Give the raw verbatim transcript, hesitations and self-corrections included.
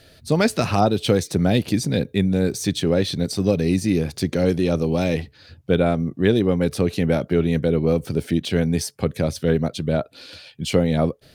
It's almost the harder choice to make, isn't it? In the situation, it's a lot easier to go the other way. But um, really, when we're talking about building a better world for the future, and this podcast very much about ensuring our